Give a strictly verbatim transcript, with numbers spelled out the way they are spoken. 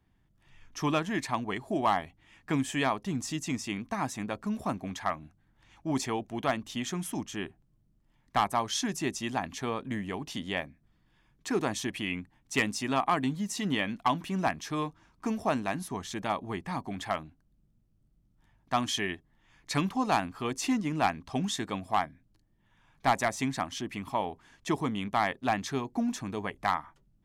除了日常维护外，更需要定期进行大型的更换工程，务求不断提升素质，打造世界级缆车旅游体验。这段视频剪辑了二零一七年昂坪缆车更换缆索时的伟大工程。当时，承托缆和牵引缆同时更换。大家欣赏视频后，就会明白缆车工程的伟大。